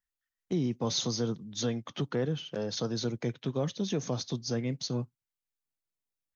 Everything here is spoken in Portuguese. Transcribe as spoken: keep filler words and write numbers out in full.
E posso fazer o desenho que tu queiras. É só dizer o que é que tu gostas e eu faço o desenho em pessoa.